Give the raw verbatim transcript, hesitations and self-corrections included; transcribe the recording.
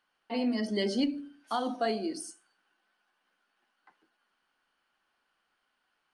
Diari més llegit: El País.